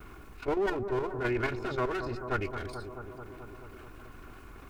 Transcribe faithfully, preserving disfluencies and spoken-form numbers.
Fou autor de diverses obres històriques.